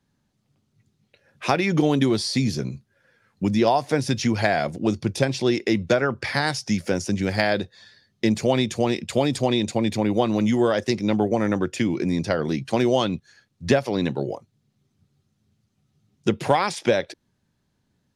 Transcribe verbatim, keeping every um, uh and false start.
How do you go into a season with the offense that you have, with potentially a better pass defense than you had in twenty twenty, twenty twenty and twenty twenty-one, when you were, I think, number one or number two in the entire league? twenty-one, definitely number one. The prospect